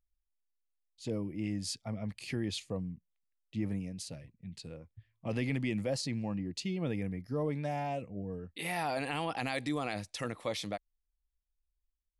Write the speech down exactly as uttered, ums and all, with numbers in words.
So is I'm I'm curious from, do you have any insight into, are they going to be investing more into your team? Are they going to be growing that or? Yeah. And I, and I do want to turn a question back.